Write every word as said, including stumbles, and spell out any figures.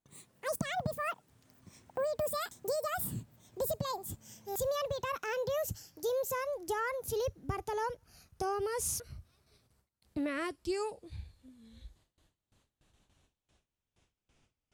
I stand before we to say Jesus disciplines. Simeon Peter, Andrews, Jimson, John, Philip, Bartholomew, Thomas, Matthew,